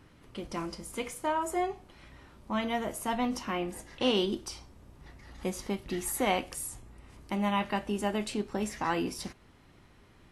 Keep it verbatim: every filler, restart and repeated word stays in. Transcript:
Get down to six thousand. Well, I know that seven times eight is fifty-six, and then I've got these other two place values to